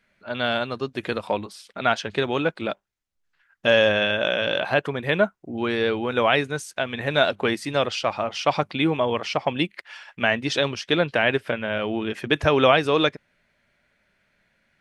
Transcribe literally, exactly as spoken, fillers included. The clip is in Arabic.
انا انا ضد كده خالص، انا عشان كده بقول لك لا. آه، هاتوا من هنا و- ولو عايز ناس من هنا كويسين ارشح ارشحك ليهم او ارشحهم ليك. ما عنديش اي مشكله، انت عارف انا في بيتها. ولو عايز اقول لك